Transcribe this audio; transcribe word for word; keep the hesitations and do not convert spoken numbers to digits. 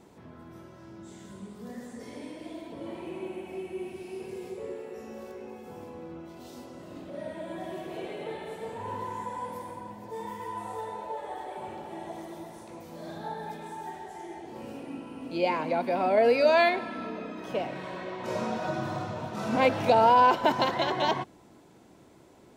Yeah, y'all feel how early you are? Okay. My God.